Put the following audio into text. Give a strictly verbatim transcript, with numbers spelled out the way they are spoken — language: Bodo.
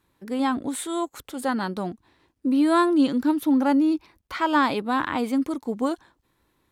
बागै आं उसु खुथु जाना दं। बियो आंनि ओंखाम संग्रानि थाला एबा आइजेंफोरखौबो